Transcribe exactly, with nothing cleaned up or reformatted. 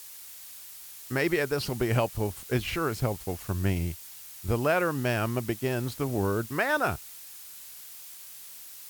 Maybe this will be helpful. It sure is helpful for me. The letter Mem begins the word manna.